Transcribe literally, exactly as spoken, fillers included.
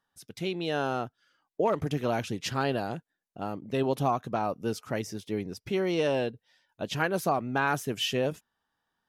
Mesopotamia, or in particular, actually China. Um, they will talk about this crisis during this period. Uh, China saw a massive shift